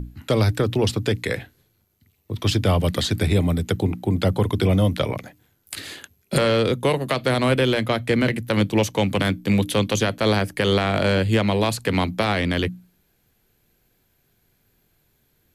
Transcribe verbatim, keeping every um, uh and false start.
tällä hetkellä tulosta tekee? Voitko sitä avata sitten hieman, että kun, kun tämä korkotilanne on tällainen? Öö, korkokattehan on edelleen kaikkein merkittävin tuloskomponentti, mutta se on tosiaan tällä hetkellä ö, hieman laskemaan päin, eli